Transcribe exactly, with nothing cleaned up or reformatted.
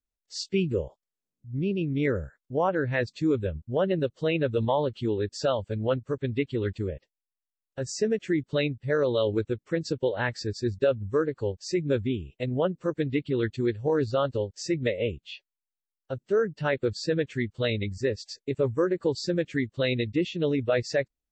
Spiegel, meaning mirror. Water has two of them, one in the plane of the molecule itself and one perpendicular to it. A symmetry plane parallel with the principal axis is dubbed vertical, sigma v, and one perpendicular to it horizontal, sigma h. A third type of symmetry plane exists, if a vertical symmetry plane additionally bisects